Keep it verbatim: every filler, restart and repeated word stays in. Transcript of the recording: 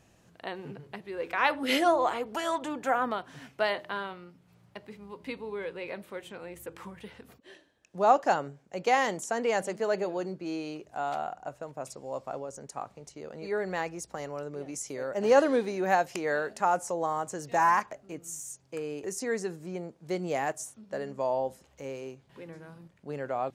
And mm-hmm. I'd be like, I will, I will do drama. But um, people, people were, like, unfortunately supportive. Welcome. Again, Sundance. I feel like it wouldn't be uh, a film festival if I wasn't talking to you. And you're in Maggie's Play in one of the movies yeah. here. And the other movie you have here, Todd Solondz, is back. It's a, a series of vin- vignettes mm-hmm. that involve a wiener dog. Wiener dog.